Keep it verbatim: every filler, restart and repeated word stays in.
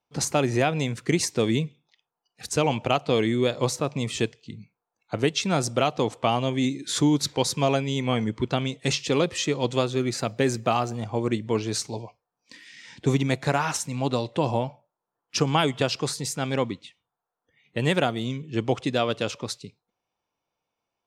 stali zjavným v Kristovi, v celom pratóriu je ostatným všetkým. A väčšina z bratov v Pánovi, súd posmelený mojimi putami, ešte lepšie odvážili sa bez bázne hovoriť Božie slovo. Tu vidíme krásny model toho, čo majú ťažkosti s nami robiť. Ja nevravím, že Boh ti dáva ťažkosti.